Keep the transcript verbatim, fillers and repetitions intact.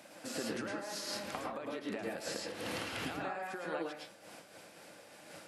to address our budget deficit, not after election.